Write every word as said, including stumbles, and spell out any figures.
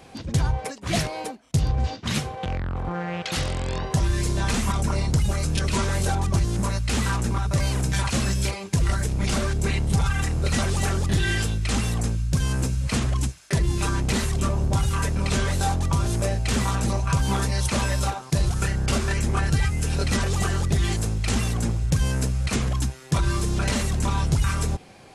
Not the game. Find out how when when you wind up with without my babe. Not the game. Hurt me, hurt me twice. The first time. If I didn't know what I do neither, I spent I go out my hands together. They spent to make my life the best will be.